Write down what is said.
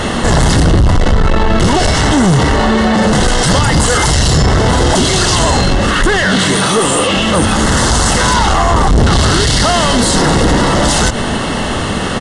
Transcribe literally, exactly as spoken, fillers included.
My turn! There! Here it comes!